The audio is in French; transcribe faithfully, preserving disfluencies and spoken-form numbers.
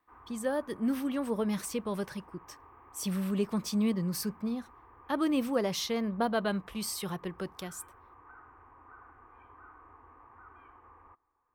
épisode, nous voulions vous remercier pour votre écoute. Si vous voulez continuer de nous soutenir, abonnez-vous à la chaîne Bababam Plus sur Apple Podcast.